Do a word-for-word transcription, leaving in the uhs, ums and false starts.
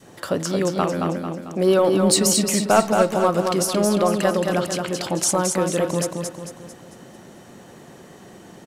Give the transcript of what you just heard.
mercredi au Parlement. Mais on, on ne se situe pas, pour répondre à votre question, dans le cadre de l'article trente-cinq de la Constitution.